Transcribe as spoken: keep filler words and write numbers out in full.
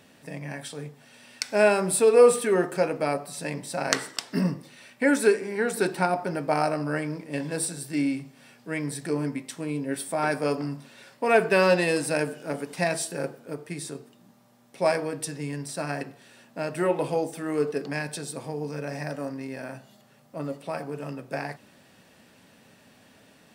thing actually. Um, so those two are cut about the same size. Here's the here's the top and the bottom ring, and this is the rings that go in between. There's five of them. What I've done is I've, I've attached a, a piece of plywood to the inside, uh, drilled a hole through it that matches the hole that I had on the uh, on the plywood on the back.